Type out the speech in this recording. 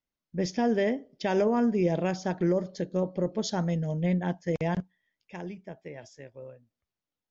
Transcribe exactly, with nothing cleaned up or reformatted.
Bestalde, txaloaldi errazak lortzeko proposamen honen atzean kalitatea zegoen.